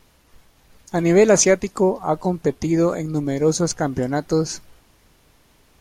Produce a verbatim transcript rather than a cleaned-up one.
A nivel asiático ha competido en numerosos campeonatos.